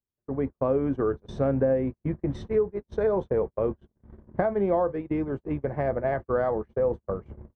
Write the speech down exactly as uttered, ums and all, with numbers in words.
we close or it's a Sunday, you can still get sales help, folks. How many R V dealers even have an after-hours salesperson?